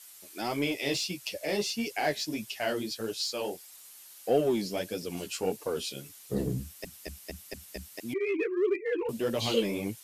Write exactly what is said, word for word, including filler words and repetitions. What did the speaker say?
know what I mean? And she and she actually carries herself always like as a mature person. Mm. And, and, and, and you ain't never really hear no dirt on her name.